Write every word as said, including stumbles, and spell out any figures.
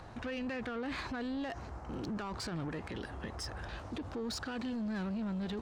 Trained ആയിട്ടുള്ള നല്ല ഡോഗ്സാണ് ഇവിടെയൊക്കെ ഉള്ളത് പെറ്റ്സ്. ഒരു പോസ്റ്റ് കാർഡിൽ നിന്ന് ഇറങ്ങി വന്നൊരു